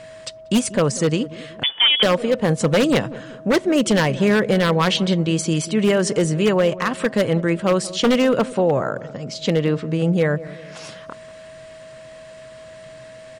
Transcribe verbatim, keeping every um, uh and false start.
East Coast city, Philadelphia, Pennsylvania. With me tonight here in our Washington, D C studios is V O A Africa in Brief host Chinedu Afor. Thanks, Chinedu, for being here.